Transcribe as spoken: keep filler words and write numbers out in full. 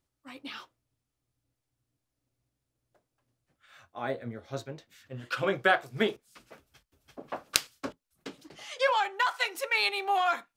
Right now. I am your husband, and you're coming back with me. You are nothing to me anymore!